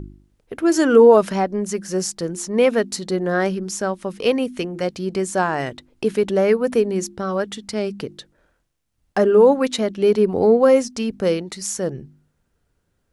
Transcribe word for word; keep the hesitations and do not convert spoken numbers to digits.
It was a law of Haddon's existence never to deny himself of anything that he desired, if it lay within his power to take it. A law which had led him always deeper into sin.